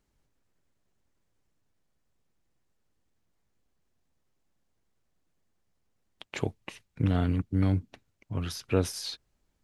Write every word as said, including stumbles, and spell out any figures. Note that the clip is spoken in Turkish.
Çok yani bilmiyorum. Orası biraz